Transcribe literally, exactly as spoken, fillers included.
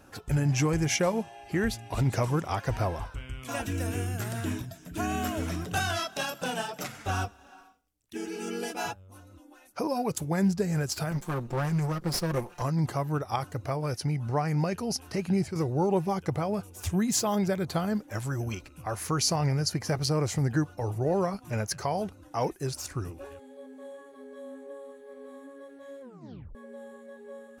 And enjoy the show. Here's Uncovered a cappella. Hello, it's Wednesday and it's time for a brand new episode of Uncovered a cappella. It's me, Brian Michaels, taking you through the world of a cappella, three songs at a time every week. Our first song in this week's episode is from the group Aurora, and it's called Out Is Through.